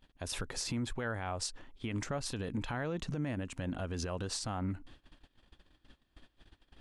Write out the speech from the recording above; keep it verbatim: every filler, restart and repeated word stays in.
As for Kasim's warehouse, he entrusted it entirely to the management of his eldest son.